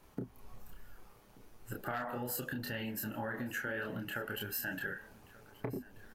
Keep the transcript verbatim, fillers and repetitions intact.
The park also contains an Oregon Trail Interpretive Center.